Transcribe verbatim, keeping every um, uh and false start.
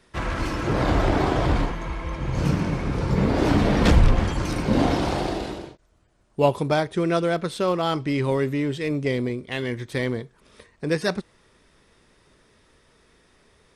Welcome back to another episode on B-Hole Reviews in Gaming and Entertainment. And this episode